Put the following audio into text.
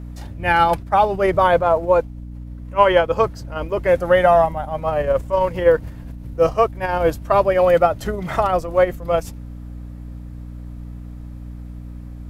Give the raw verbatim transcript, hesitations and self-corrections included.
now, probably by about what, oh yeah, the hooks, I'm looking at the radar on my, on my uh, phone here. The hook now is probably only about two miles away from us.